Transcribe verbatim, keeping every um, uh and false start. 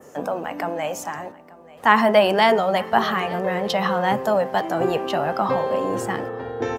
都唔係咁理想，但係佢哋咧努力不懈咁樣，最後咧都會畢到業，做一個好嘅醫生。